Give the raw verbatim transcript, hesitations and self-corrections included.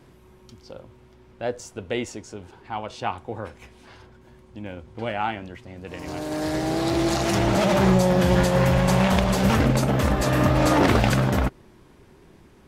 So that's the basics of how a shock works. You know, the way I understand it anyway.